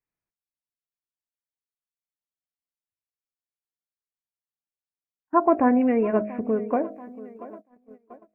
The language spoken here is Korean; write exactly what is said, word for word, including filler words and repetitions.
하고 다니면 얘가 죽을걸?